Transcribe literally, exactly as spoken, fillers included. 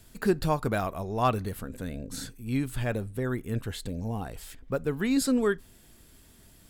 We could talk about a lot of different things. You've had a very interesting life. But the reason we're